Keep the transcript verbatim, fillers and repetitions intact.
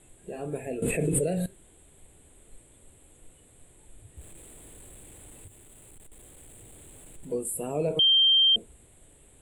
يا عم حلو. تحب الفراخ؟ بص هقولك